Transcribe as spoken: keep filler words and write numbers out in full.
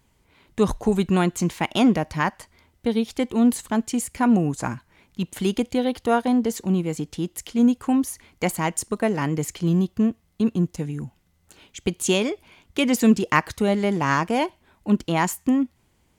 durch Covid neunzehn verändert hat, berichtet uns Franziska Moser, die Pflegedirektorin des Universitätsklinikums der Salzburger Landeskliniken, im Interview. Speziell geht es um die aktuelle Lage und ersten